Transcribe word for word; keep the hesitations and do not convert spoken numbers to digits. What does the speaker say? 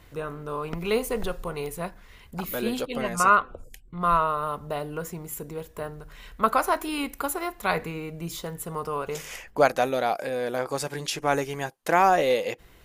studiando inglese e giapponese. Ah, bello il Difficile, giapponese. ma, ma bello, sì, mi sto divertendo. Ma cosa ti, cosa ti attrae di, di scienze motorie? Guarda, allora, eh, la cosa principale che mi attrae è